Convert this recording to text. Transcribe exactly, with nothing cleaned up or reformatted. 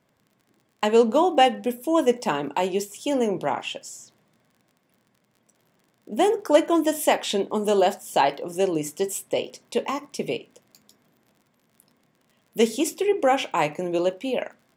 I will go back before the time I used healing brushes. Then click on the section on the left side of the listed state to activate. The history brush icon will appear.